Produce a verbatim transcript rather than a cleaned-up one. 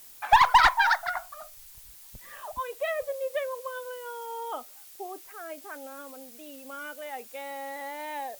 โอ้ยแกฉันดีใจมากๆเลยอ่ะผู้ชายฉันนะมันดีมากเลยอ่ะแก